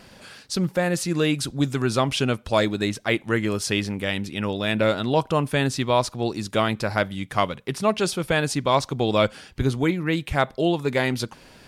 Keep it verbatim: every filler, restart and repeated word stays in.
Some fantasy leagues with the resumption of play with these eight regular season games in Orlando, and Locked On Fantasy Basketball is going to have you covered. It's not just for fantasy basketball though, because we recap all of the games